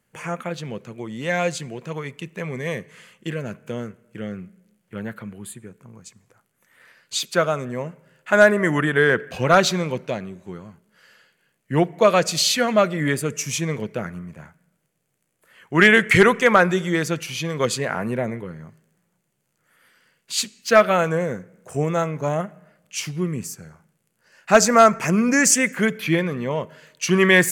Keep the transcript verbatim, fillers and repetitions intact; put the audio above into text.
파악하지 못하고 이해하지 못하고 있기 때문에 일어났던 이런 연약한 모습이었던 것입니다. 십자가는요, 하나님이 우리를 벌하시는 것도 아니고요, 욥과 같이 시험하기 위해서 주시는 것도 아닙니다. 우리를 괴롭게 만들기 위해서 주시는 것이 아니라는 거예요. 십자가는 고난과 죽음이 있어요. 하지만 반드시 그 뒤에는요, 주님의